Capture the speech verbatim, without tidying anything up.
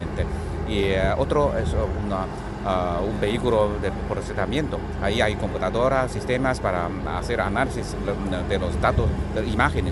Y eh, otro es una, uh, un vehículo de procesamiento. Ahí hay computadoras, sistemas para hacer análisis de los datos, de imágenes.